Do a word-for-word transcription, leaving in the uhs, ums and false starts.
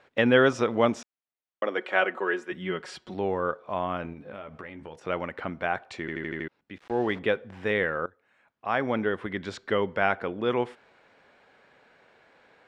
And there is a, once one of the categories that you explore on uh, BrainVolts that I want to come back to. Before we get there, I wonder if we could just go back a little